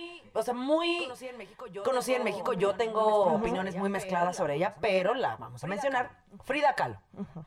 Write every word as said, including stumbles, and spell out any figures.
o sea, muy conocida en México. Yo, conocida en México. Yo tengo opiniones muy mezcladas sobre ella, pero la vamos a mencionar. Frida Kahlo. Uh-huh.